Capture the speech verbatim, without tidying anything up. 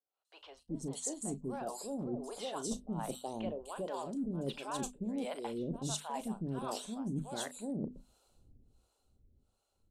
Because businesses that grow, grow with Shopify. Get a one dollar per month trial period at shopify dot com slash work.